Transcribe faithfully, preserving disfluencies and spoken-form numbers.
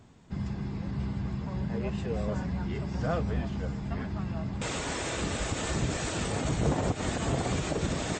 Are you sure I wasn't you? No, really sure. Yeah.